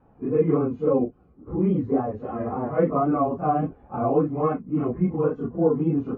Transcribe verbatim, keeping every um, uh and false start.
the video. And so, please, guys, I, I hype on it all the time. I always want, you know, people that support me to support